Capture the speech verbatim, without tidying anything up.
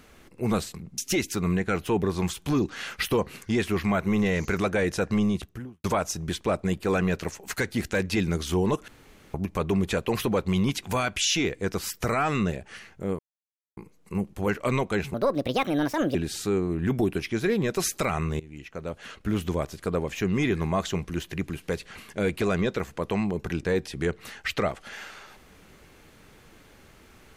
у нас естественным, мне кажется, образом всплыл, что если уж мы отменяем, предлагается отменить плюс двадцать бесплатных километров в каких-то отдельных зонах, подумайте о том, чтобы отменить вообще это странное, ну, оно, конечно, удобное, приятное, но на самом деле с любой точки зрения это странная вещь, когда плюс двадцать, когда во всем мире, ну, максимум плюс три, плюс пять километров, и потом прилетает тебе штраф.